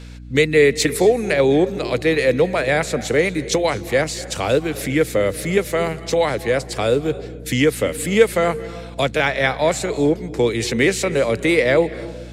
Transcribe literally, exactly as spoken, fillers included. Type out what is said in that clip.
Men øh, telefonen er åben, og det er, nummeret er som sædvanligt tooghalvfjerds tredive fireogfyrre fireogfyrre, tooghalvfjerds tredive fireogfyrre fireogfyrre, og der er også åben på sms'erne, og det er jo